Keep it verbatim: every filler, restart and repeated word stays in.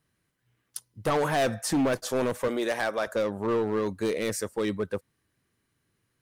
don't have too much on them for me to have like a real, real good answer for you. But the